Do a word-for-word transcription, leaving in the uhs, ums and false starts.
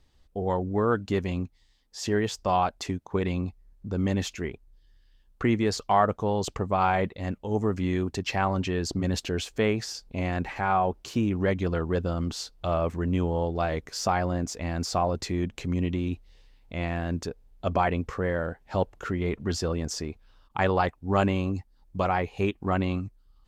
or were giving serious thought to quitting the ministry. Previous articles provide an overview to challenges ministers face and how key regular rhythms of renewal like silence and solitude, community, and abiding prayer help create resiliency. I like running, but I hate running.